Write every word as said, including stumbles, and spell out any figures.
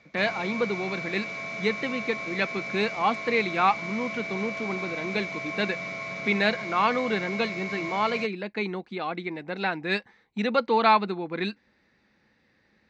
ஐம்பது ஓவர்களில் எட்டு விக்கெட் இழப்புக்கு ஆஸ்திரேலியா முன்னூற்று தொன்னூற்று ஒன்பது ரன்கள் குவித்தது. பின்னர் நானூறு ரன்கள் என்ற இமாலய இலக்கை நோக்கி ஆடிய நெதர்லாந்து இருபத்தோராவது ஓவரில்